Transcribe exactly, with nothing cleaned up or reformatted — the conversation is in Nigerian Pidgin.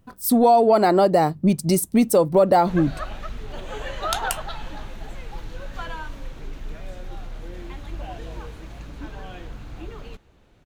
swore one another with the spirit of brotherhood.